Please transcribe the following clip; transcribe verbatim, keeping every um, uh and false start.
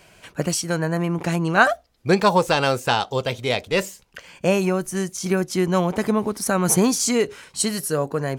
私の斜め向かいには文化放送アナウンサー太田秀明です。えー、腰痛治療中の大竹誠さんも先週手術を行い